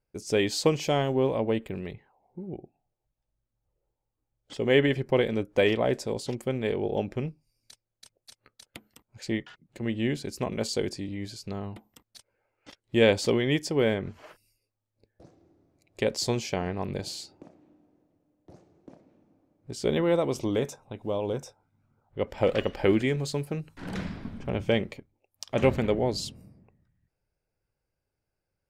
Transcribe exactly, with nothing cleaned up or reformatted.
It says sunshine will awaken me. Ooh. So maybe if you put it in the daylight or something, it will open. Actually, can we use? It's not necessary to use this now. Yeah, so we need to um get sunshine on this. Is there anywhere that was lit, like well lit, like a po like a podium or something? I'm trying to think. I don't think there was.